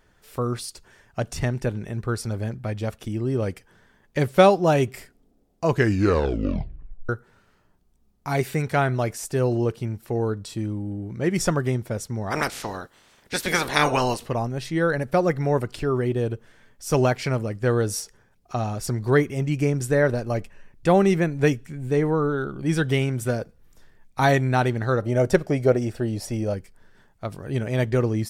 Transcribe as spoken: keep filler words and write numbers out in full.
first attempt at an in-person event by Jeff Keighley. Like, it felt like, okay, yeah. I think I'm like still looking forward to maybe Summer Game Fest more. I'm not sure, just because of how well it was put on this year. And it felt like more of a curated selection of like, there was uh, some great indie games there that like don't even, they, they were, these are games that I had not even heard of. You know, typically you go to E three, you see like, you know, anecdotally, you